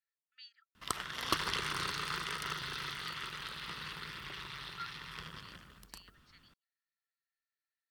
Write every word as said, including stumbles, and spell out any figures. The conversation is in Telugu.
మీరు చేయవచ్చని